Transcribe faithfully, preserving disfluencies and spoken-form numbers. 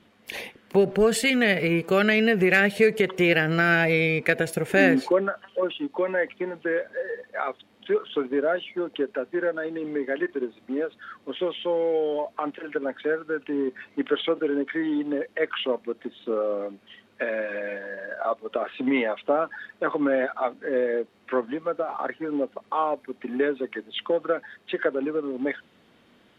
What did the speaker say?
Πώς είναι, η εικόνα είναι Δυράχιο και Τύρανα, οι καταστροφές? Η εικόνα, όχι, η εικόνα εκτείνεται, ε, αυτό, στο Δυράχιο και τα Τύρανα είναι οι μεγαλύτερες ζημίες, ωστόσο αν θέλετε να ξέρετε ότι οι περισσότεροι νεκροί είναι έξω από τις... Ε, από τα σημεία αυτά. Έχουμε ε, προβλήματα αρχίζοντας από τη Λέζα και τη Σκόντρα και καταλήγοντας μέχρι